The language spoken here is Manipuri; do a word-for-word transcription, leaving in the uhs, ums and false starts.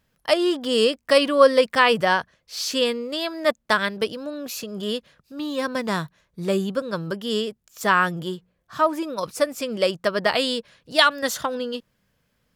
ꯑꯩꯒꯤ ꯀꯩꯔꯣꯜ ꯂꯩꯀꯥꯏꯗ ꯁꯦꯟ ꯅꯦꯝꯅ ꯇꯥꯟꯕ ꯏꯃꯨꯡꯁꯤꯡꯒꯤ ꯃꯤ ꯑꯃꯅ ꯂꯩꯕ ꯉꯝꯕꯒꯤ ꯆꯥꯡꯒꯤ ꯍꯥꯎꯖꯤꯡ ꯑꯣꯞꯁꯟꯁꯤꯡ ꯂꯩꯇꯕꯗ ꯑꯩ ꯌꯥꯝꯅ ꯁꯥꯎꯅꯤꯡꯢ꯫